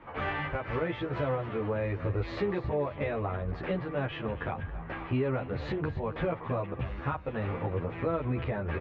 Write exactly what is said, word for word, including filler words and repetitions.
Preparations are underway for the Singapore Airlines International Cup here at the Singapore Turf Club, happening over the third weekend